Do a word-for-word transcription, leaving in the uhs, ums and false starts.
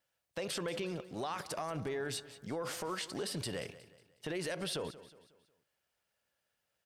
Thanks for making Locked On Bears your first listen today. Today's episode